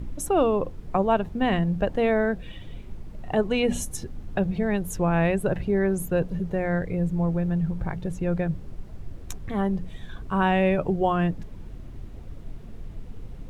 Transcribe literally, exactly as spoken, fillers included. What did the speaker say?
Also a lot of men, but they're, at least appearance-wise, appears that there is more women who practice yoga. And I want